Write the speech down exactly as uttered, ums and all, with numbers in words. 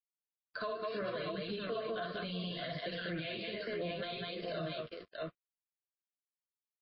Culturally, people are seen as the creators or makers of